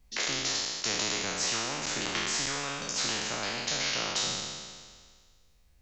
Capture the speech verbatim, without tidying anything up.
Delegation für Beziehungen zu den Vereinigten Staaten.